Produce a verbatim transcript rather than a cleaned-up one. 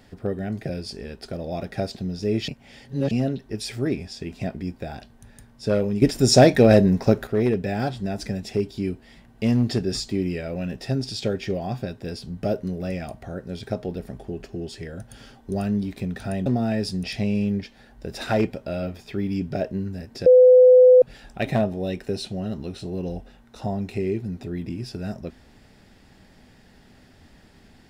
program because it's got a lot of customization and it's free, so you can't beat that. So when you get to the site, go ahead and click create a badge, and that's going to take you into the studio, and it tends to start you off at this button layout part. There's a couple of different cool tools here. One, you can kind of customize and change the type of three D button that uh, I kind of like this one. It looks a little concave in three D, so that looks